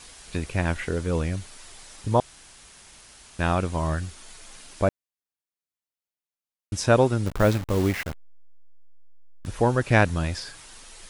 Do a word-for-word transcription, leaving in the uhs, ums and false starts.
to the capture of Ilium. Now to Varn, by settled in the present Boeotia. The former Cadmeis,